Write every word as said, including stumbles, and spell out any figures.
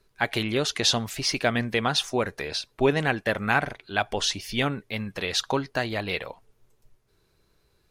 Aquellos que son físicamente más fuertes pueden alternar la posición entre escolta y alero.